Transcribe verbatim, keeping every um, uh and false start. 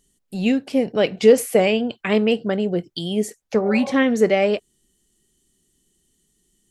you can, like, just saying I make money with ease three times a day